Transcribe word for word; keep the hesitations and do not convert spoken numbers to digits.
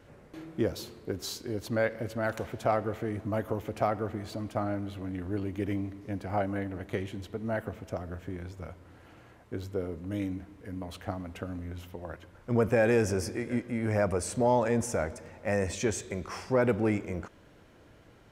Yes, it's, it's, ma it's macro photography, micro photography sometimes when you're really getting into high magnifications, but macro photography is the, is the main and most common term used for it. And what that is, is you, you have a small insect and it's just incredibly, incredibly